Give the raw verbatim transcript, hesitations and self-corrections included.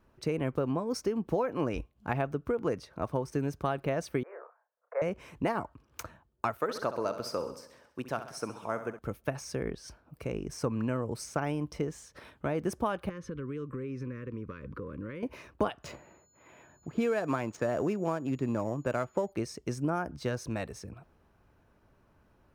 entertainer, but most importantly, I have the privilege of hosting this podcast for you. Okay, now, our first couple episodes, we talked to some Harvard professors, okay, some neuroscientists, right? This podcast had a real Grey's Anatomy vibe going, right? But here at Mindset, we want you to know that our focus is not just medicine.